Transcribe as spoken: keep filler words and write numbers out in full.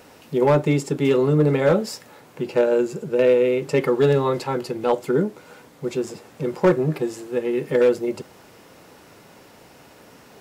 You want these to be aluminum arrows because they take a really long time to melt through, which is important because the arrows need to